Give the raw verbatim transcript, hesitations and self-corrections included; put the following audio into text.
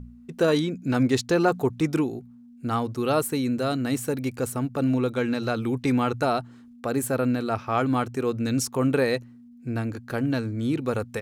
ತಂದೆತಾಯಿ ನಮ್ಗೆಷ್ಟೆಲ್ಲ ಕೊಟ್ಟಿದ್ರೂ ನಾವ್ ದುರಾಸೆಯಿಂದ ನೈಸರ್ಗಿಕ ಸಂಪನ್ಮೂಲಗಳ್ನೆಲ್ಲ ಲೂಟಿ ಮಾಡ್ತಾ ಪರಿಸರನೆಲ್ಲ ಹಾಳ್ ಮಾಡ್ತಿರೋದ್ ನೆನ್ಸ್ಕೊಂಡ್ರೆ ನಂಗ್ ಕಣ್ಣಲ್ಲ್ ನೀರ್ ಬರತ್ತೆ.